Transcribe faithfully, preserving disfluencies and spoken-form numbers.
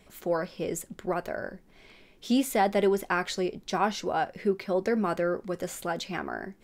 for his brother. He said that it was actually Joshua who killed their mother with a sledgehammer.